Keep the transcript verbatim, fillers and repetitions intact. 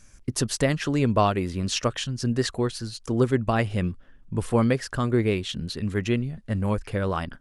It substantially embodies the instructions and discourses delivered by him before mixed congregations in Virginia and North Carolina.